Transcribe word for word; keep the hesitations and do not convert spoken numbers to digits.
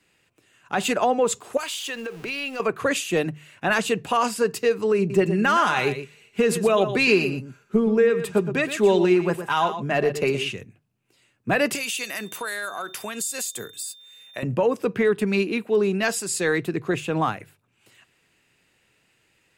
I should almost question the being of a Christian, and I should positively deny his well-being who lived habitually without meditation. Meditation and prayer are twin sisters, and both appear to me equally necessary to the Christian life.